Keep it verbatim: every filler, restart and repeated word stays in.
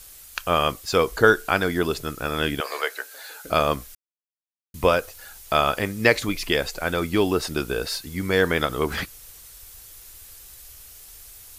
Um, so, Kurt, I know you're listening, and I know you don't know Victor. Um, but, uh, and next week's guest, I know you'll listen to this. You may or may not know